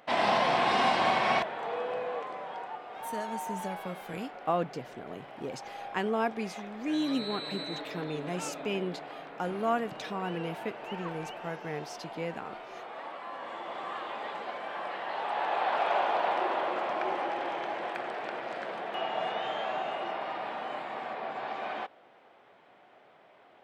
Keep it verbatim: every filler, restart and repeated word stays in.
Services are for free? Oh, definitely, yes. And libraries really want people to come in. They spend a lot of time and effort putting these programs together.